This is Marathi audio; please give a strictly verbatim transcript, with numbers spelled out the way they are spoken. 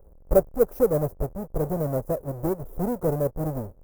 प्रत्यक्ष वनस्पती प्रजननाचा उद्योग सुरू करण्यापूर्वी